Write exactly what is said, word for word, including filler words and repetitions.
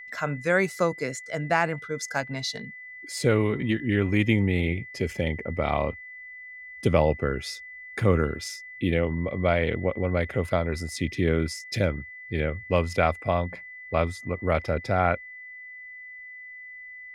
become very focused, and that improves cognition. So you're leading me to think about developers, coders. You know, my one of my co-founders and C T Os, Tim, you know, loves Daft Punk, loves Rat-Tat-Tat.